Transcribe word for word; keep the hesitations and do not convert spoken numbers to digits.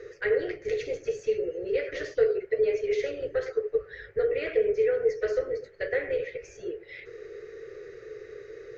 Они – личности сильные, нелепо жестокие в принятии решений и поступках, но при этом наделенные способностью к тотальной рефлексии.